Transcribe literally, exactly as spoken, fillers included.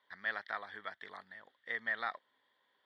meillä täällä hyvä tilanne ole. Ei meillä